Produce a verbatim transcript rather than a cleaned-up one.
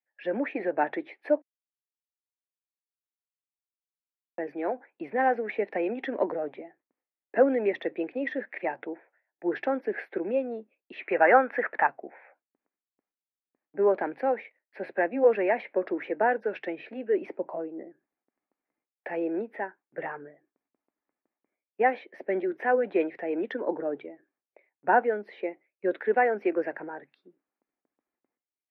że musi zobaczyć, co z nią i znalazł się w tajemniczym ogrodzie, pełnym jeszcze piękniejszych kwiatów, błyszczących strumieni i śpiewających ptaków. Było tam coś, co sprawiło, że Jaś poczuł się bardzo szczęśliwy i spokojny. Tajemnica bramy. Jaś spędził cały dzień w tajemniczym ogrodzie, bawiąc się i odkrywając jego zakamarki.